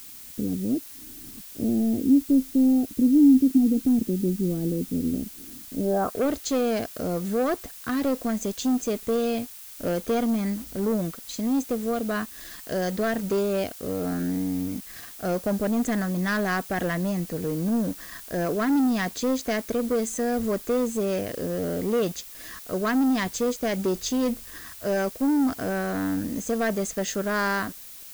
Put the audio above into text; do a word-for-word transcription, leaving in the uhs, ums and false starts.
la vot este să privim un pic mai departe de ziua alegerilor. Orice vot are consecințe pe termen lung și nu este vorba doar de componența nominală a Parlamentului, nu. Oamenii aceștia trebuie să voteze legi. Oamenii aceștia decid cum se va desfășura